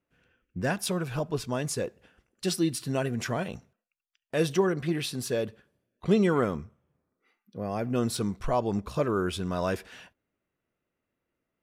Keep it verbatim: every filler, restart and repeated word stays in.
That sort of helpless mindset just leads to not even trying. As Jordan Peterson said, clean your room. Well, I've known some problem clutterers in my life.